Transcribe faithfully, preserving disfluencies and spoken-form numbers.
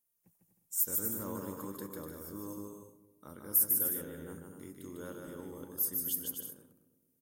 Zerrenda horri koteka galdu argazkilariarena gehitu behar diogu ezinbestean.